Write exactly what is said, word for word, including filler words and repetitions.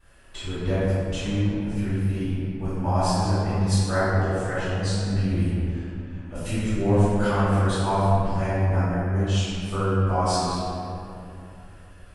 To a depth of two or three feet, with mosses of indescribable freshness and beauty. A few dwarf conifers often planted on their rich, furred bosses.